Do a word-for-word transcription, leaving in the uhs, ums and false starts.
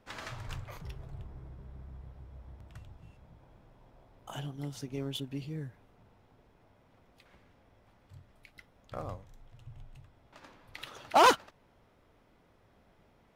I don't know if the gamers would be here. Oh. Ah!